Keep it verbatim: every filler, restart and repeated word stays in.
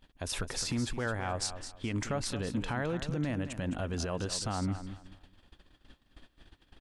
As for Qasim's warehouse, he entrusted it entirely to the management of his eldest son.